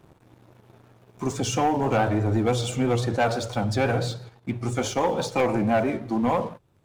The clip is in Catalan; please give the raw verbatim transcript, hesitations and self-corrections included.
Professor honorari de diverses universitats estrangeres i professor extraordinari d'honor